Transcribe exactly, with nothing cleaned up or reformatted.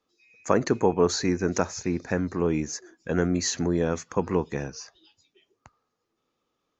Faint o bobl sydd yn dathlu pen-blwydd yn y mis mwyaf poblogaidd?